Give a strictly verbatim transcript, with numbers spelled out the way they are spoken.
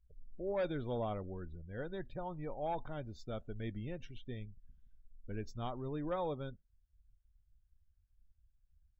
Boy, there's a lot of words in there, and they're telling you all kinds of stuff that may be interesting, but it's not really relevant.